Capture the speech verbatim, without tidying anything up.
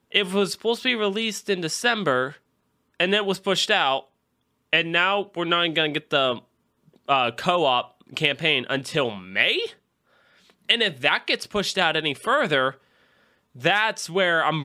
it was supposed to be released in December, and it was pushed out, and now we're not going to get the uh, co-op campaign until May? And if that gets pushed out any further, that's where I'm